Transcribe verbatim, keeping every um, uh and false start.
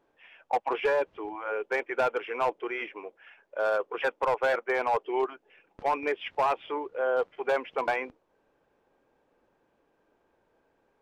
ao projeto uh, da Entidade Regional de Turismo, uh, projeto Proverde Enotur, onde nesse espaço uh, pudemos também